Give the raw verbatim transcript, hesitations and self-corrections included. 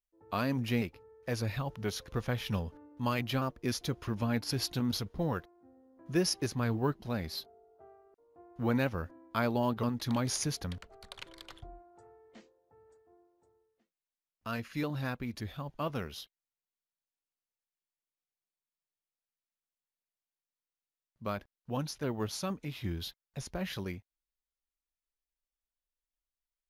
I am Jake. As a help desk professional, my job is to provide system support. This is my workplace. Whenever I log on to my system, I feel happy to help others. But once there were some issues, especially